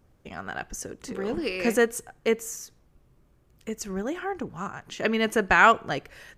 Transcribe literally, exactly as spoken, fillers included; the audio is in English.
on that episode too. Really? Because it's it's it's really hard to watch. I mean, it's about like